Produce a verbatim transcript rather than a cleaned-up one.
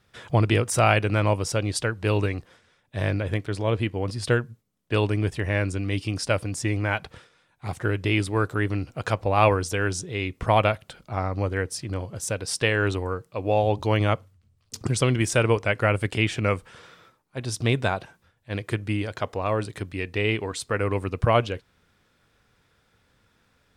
I want to be outside. And then all of a sudden you start building. And I think there's a lot of people, once you start building with your hands and making stuff and seeing that after a day's work or even a couple hours, there's a product, um, whether it's, you know, a set of stairs or a wall going up. There's something to be said about that gratification of, I just made that. And it could be a couple hours, it could be a day, or spread out over the project.